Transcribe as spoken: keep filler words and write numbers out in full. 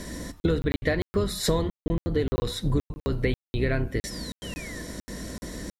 Los británicos son uno de los grupos de inmigrantes.